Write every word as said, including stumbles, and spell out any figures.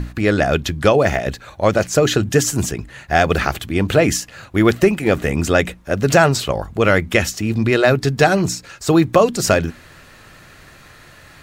be allowed to go ahead, or that social distancing uh, would have to be in place. We were thinking of things like uh, the dance floor. Would our guests even be allowed to dance? So we've both decided